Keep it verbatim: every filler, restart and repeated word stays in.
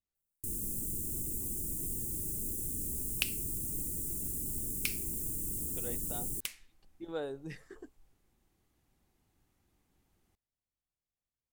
Pero ahí está. ¿Qué iba a decir?